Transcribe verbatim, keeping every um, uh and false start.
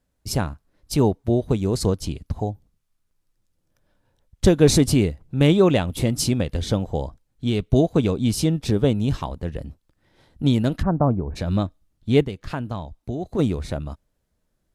下就不会有所解脱。这个世界没有两全其美的生活，也不会有一心只为你好的人。你能看到有什么，也得看到不会有什么。